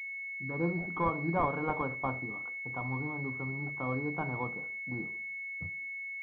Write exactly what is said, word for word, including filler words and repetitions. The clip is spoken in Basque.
Berebizikoak dira horrelako espazioak, eta mugimendu feminista horietan egotea, dio.